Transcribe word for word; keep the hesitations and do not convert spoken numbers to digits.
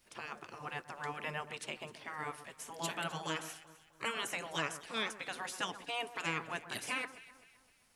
top out at the road and it'll be taken care of. It's a little bit of a less, I don't want to say less cost because we're still paying for that with the yes. tax